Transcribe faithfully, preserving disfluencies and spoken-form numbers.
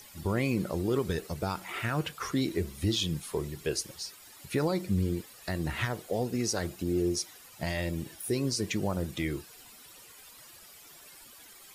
brain a little bit about how to create a vision for your business. If you're like me and have all these ideas and things that you want to do,